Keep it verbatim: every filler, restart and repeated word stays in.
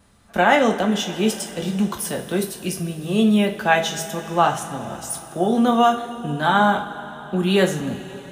правило там еще есть редукция, то есть изменение качества гласного с полного на урезанный.